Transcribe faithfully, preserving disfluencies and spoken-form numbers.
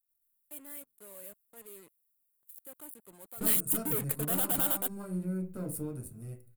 いないとやっぱり一家族持たないっていうか。まあ子供いるとそうですね。